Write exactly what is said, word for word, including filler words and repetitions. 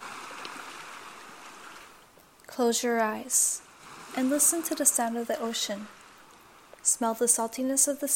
Close your eyes and listen to the sound of the ocean. Smell the saltiness of the